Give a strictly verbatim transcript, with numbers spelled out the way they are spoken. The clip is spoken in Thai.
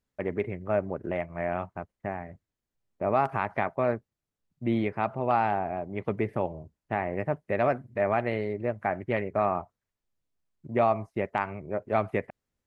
กว่าจะไปถึงก็หมดแรงแล้วครับใช่แต่ว่าขากลับก็ดีครับเพราะว่ามีคนไปส่งใช่แต่ถ้าแต่ว่าแต่ว่าในเรื่องการไปเที่ยวนี่ก็ยอมเสียตังค์ยอมเสีย